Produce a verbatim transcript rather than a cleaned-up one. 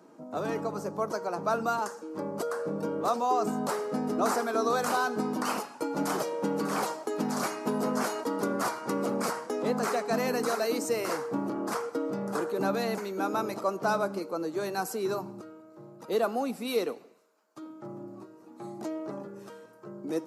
A ver cómo se porta con las palmas. Vamos, no se me lo duerman. Esta chacarera yo la hice porque una vez mi mamá me contaba que cuando yo he nacido era muy fiero.